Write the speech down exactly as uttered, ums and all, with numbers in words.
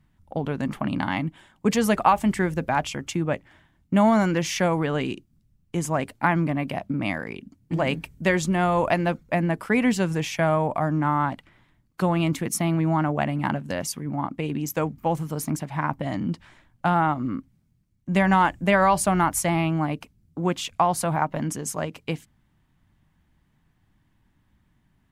older than twenty-nine, which is like often true of The Bachelor too, but no one on this show really is like, I'm going to get married. Mm-hmm. Like there's no, and the and the creators of the show are not going into it saying we want a wedding out of this, we want babies, though both of those things have happened. Um, they're not, they're also not saying like, which also happens is like if